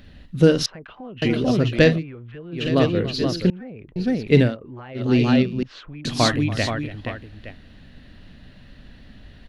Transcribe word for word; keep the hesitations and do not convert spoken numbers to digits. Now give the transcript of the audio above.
The psychology of a bevy of village lovers is conveyed in a lively, sweet, hearty dance.